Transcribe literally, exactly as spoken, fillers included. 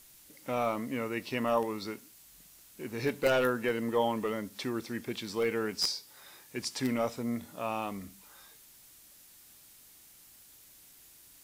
Um, you know, they came out, was it, the hit batter, get him going, but then two or three pitches later, it's it's two nothing. Um,